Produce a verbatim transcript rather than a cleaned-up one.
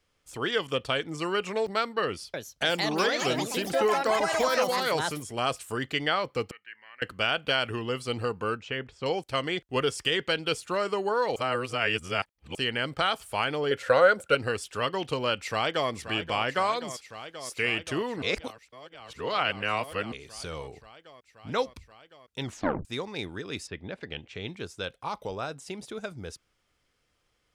three of the Titans' original members. And, and Raven, Raven seems to have gone quite a while last... since last freaking out that the demonic bad dad who lives in her bird-shaped soul tummy would escape and destroy the world. The empath finally triumphed in her struggle to let Trigons be bygones. Stay tuned. Join often. So, nope. In fact, the only really significant change is that Aqualad seems to have missed